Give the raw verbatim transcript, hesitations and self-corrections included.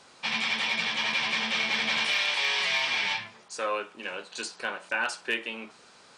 So, you know, it's just kind of fast picking,